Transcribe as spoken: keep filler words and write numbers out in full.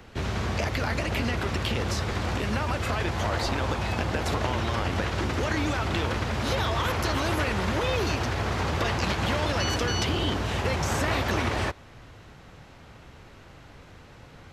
Yeah, I gotta connect with the kids. You know, not my private parts, you know, but that, that's for online. But what are you out doing? Yo, I'm delivering weed. But you're only like thirteen. Exactly.